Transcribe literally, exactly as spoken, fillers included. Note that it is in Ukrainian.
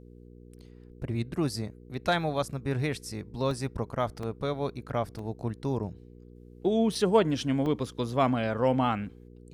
Привіт, друзі! Вітаємо вас на Біргишці, блозі про крафтове пиво і крафтову культуру. У сьогоднішньому випуску з вами Роман